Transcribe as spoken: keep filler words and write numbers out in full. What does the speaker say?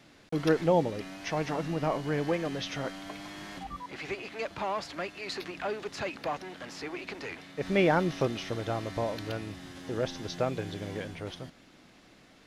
grip normally. Try driving without a rear wing on this track. If you think you can get past, make use of the overtake button and see what you can do. If me and Thunstrom are down the bottom, then the rest of the stand-ins are going to get interesting.